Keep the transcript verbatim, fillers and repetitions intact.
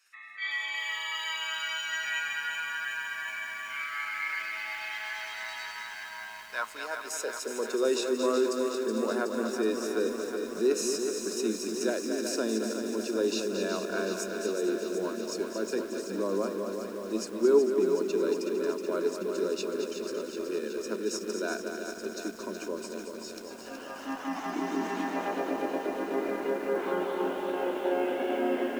Now if we have this set to modulation mode, then what happens is that this receives exactly the same modulation now as the delay one. So if I take this lower, this will be modulated now by this modulation matrix over here. Let's have a listen to that, the two contrasting ones.